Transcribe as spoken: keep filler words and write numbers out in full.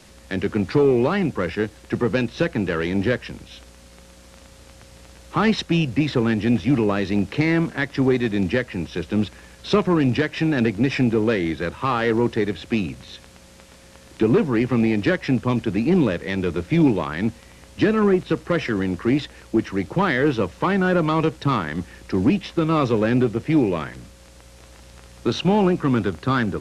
and to control line pressure to prevent secondary injections. High-speed diesel engines utilizing cam-actuated injection systems suffer injection and ignition delays at high rotative speeds. Delivery from the injection pump to the inlet end of the fuel line generates a pressure increase which requires a finite amount of time to reach the nozzle end of the fuel line. The small increment of time